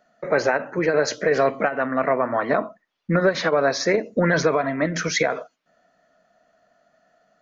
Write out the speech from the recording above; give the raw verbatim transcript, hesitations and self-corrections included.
pesat pujar després al prat amb la roba molla no deixava de ser un esdeveniment social.